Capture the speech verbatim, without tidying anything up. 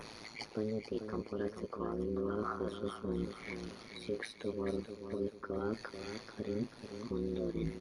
Espainiatik kanporatzeko agindua jaso zuen Sixto Borboikoak haren ondoren.